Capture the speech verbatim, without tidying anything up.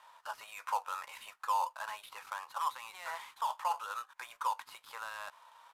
that's a you problem if you've got an age difference. I'm not saying it's, yeah. it's not a problem, but you've got a particular